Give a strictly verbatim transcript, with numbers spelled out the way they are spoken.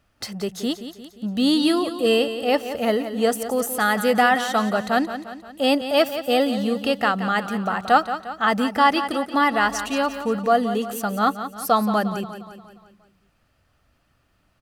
देखि बियुएएफएल यसको साझेदार सङ्गठन एनएफएल युकेका माध्यमबाट आधिकारिक रूपमा राष्ट्रिय फुटबल लिगसँग सम्बन्धित।